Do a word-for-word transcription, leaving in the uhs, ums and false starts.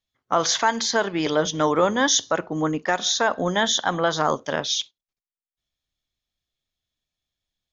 Els fan servir les neurones per comunicar-se unes amb les altres.